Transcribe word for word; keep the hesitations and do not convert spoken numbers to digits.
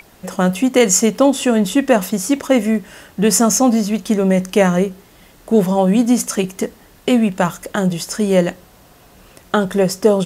trente-huit, elle s'étend sur une superficie prévue de cinq cent dix-huit kilomètres carrés, couvrant huit districts et huit parcs industriels. Un cluster